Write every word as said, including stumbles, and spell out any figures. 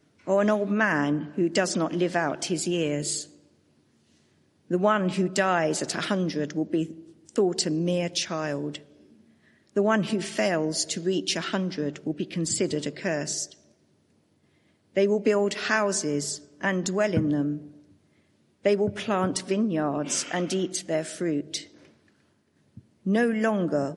or an old man who does not live out his years. The one who dies at a hundred will be thought a mere child. The one who fails to reach a hundred will be considered accursed. They will build houses and dwell in them. They will plant vineyards and eat their fruit. No longer